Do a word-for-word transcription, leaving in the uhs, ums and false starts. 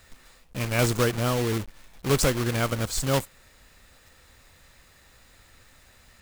And as of right now, we, it looks like we're going to have enough snow